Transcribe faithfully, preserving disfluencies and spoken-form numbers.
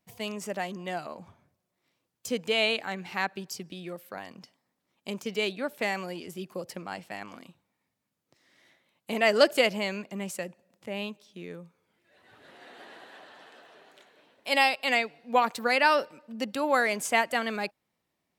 things that I know. Today, I'm happy to be your friend. And today, your family is equal to my family. And I looked at him and I said, thank you. and I and I walked right out the door and sat down in my